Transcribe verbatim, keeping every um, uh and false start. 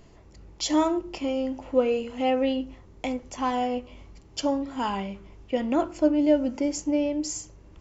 Chan Keng Howe Harry and Tay Chong Hai you are not familiar with these names